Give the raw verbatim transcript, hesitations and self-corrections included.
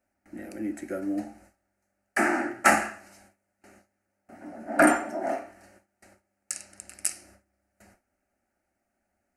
Yeah, we need to go more.